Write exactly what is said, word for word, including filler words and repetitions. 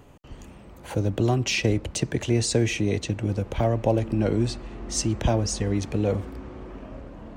For the blunt shape typically associated with a parabolic nose, see Power series below.